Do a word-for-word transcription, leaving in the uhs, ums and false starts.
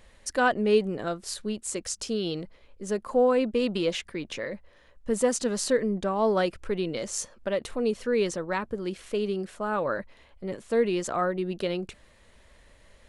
Scott Maiden of Sweet Sixteen is a coy, babyish creature, possessed of a certain doll-like prettiness, but at twenty-three is a rapidly fading flower, and at thirty is already beginning to